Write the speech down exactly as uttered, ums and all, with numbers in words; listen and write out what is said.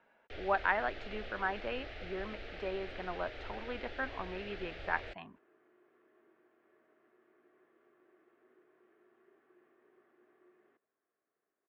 what I like to do for my day, your day is going to look totally different or maybe the exact same.